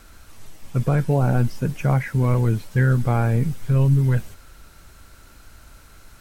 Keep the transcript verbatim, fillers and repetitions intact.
The Bible adds that Joshua was thereby filled with